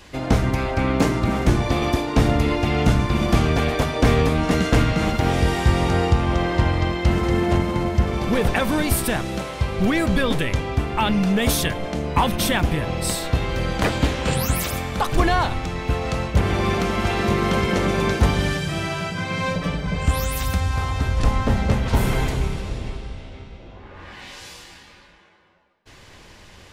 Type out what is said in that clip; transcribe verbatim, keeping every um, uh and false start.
With every step, we're building a nation of champions. Takbo na!